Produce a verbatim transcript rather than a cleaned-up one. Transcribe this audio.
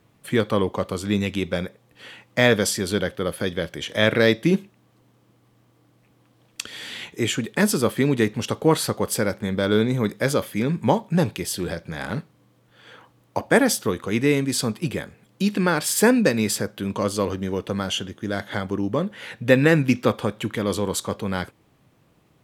fiatalokat, az lényegében elveszi az öregtől a fegyvert és elrejti. És ugye ez az a film, ugye itt most a korszakot szeretném belőni, hogy ez a film ma nem készülhetne el. A peresztrojka idején viszont igen. Itt már szembenézhettünk azzal, hogy mi volt a második világháborúban, de nem vitathatjuk el az orosz katonák